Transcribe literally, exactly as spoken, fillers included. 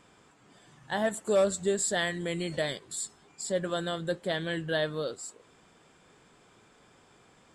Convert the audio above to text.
"I have crossed this sand many times," said one of the camel drivers.